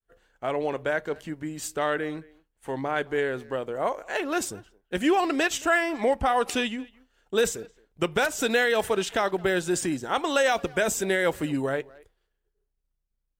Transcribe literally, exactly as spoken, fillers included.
I don't want a backup Q B starting for my Bears, brother. Oh, hey, listen, if you on the Mitch train, more power to you. Listen, the best scenario for the Chicago Bears this season, I'm going to lay out the best scenario for you, right?